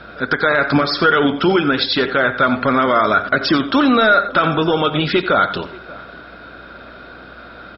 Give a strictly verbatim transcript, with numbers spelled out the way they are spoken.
такая атмасфера утульнасці, якая там панавала. А ці утульна там было магніфікату?